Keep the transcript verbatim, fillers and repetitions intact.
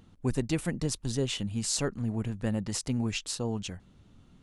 With a different disposition, he certainly would have been a distinguished soldier.